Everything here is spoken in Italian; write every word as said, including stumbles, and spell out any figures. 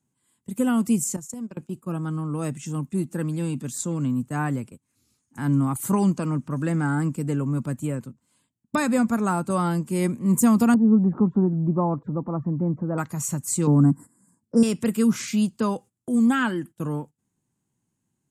Perché la notizia sembra piccola ma non lo è, ci sono più di tre milioni di persone in Italia che hanno, affrontano il problema anche dell'omeopatia. Poi abbiamo parlato anche, siamo tornati sul discorso del divorzio dopo la sentenza della Cassazione, e perché è uscito un altro